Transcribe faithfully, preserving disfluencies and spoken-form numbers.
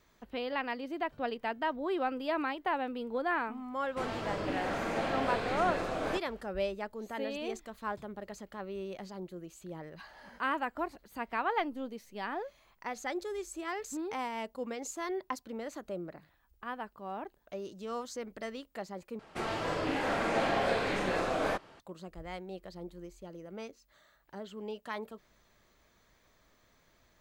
Per fer l'anàlisi d'actualitat d'avui. Bon dia, Maita, benvinguda. Molt bon divendres. Com va tot? Direm que bé, ja comptant sí? els dies que falten perquè s'acabi l'any judicial. Ah, d'acord. S'acaba l'any judicial? Els anys judicials mm? eh, comencen el primer de setembre. Ah, d'acord. Eh, jo sempre dic que els anys que... el curs acadèmic, els anys judicial i de més, és l'únic any que...